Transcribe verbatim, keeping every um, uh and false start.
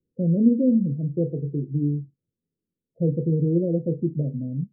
แต่เมื่อนี้เองเห็นทำตัวปกติดีใครจะไปรู้เลยว่าเขาคิดแบบนั้น